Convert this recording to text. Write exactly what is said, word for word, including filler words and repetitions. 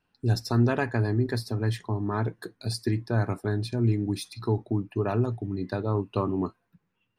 L'estàndard acadèmic estableix com a marc estricte de referència lingüisticocultural la comunitat autònoma.